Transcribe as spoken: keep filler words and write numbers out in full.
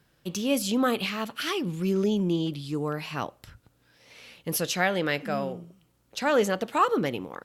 ideas you might have, I really need your help. And so Charlie might go, mm. Charlie's not the problem anymore.